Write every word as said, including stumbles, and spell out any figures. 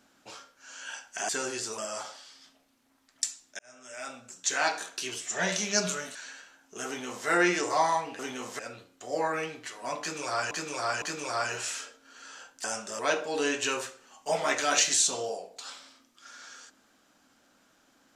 until he's uh, and and Jack keeps drinking and drinking, living a very long, living a and boring, drunken life, life, life, and the ripe old age of, oh my gosh, he's so old.